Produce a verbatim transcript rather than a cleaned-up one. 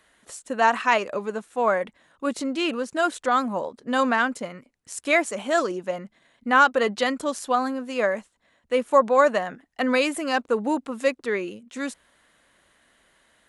to that height over the ford, which indeed was no stronghold, no mountain, scarce a hill even, not but a gentle swelling of the earth, they forbore them, and raising up the whoop of victory, drew